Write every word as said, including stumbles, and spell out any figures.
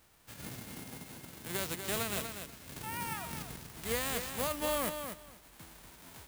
You guys are killing it. Yes, one more.